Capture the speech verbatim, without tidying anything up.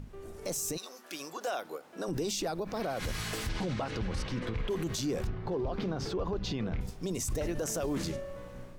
é sem um pingo d'água. Não deixe água parada. Combata o mosquito todo dia. Coloque na sua rotina. Ministério da Saúde.